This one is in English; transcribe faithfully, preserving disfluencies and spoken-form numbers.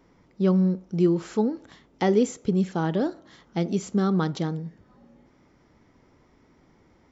Yong Lew Foong Alice Pennefather and Ismail Marjan